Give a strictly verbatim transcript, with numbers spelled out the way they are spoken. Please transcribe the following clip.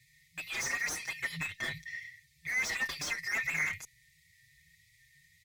Have you ever seen thinking about them? Yours, how things your grandparents?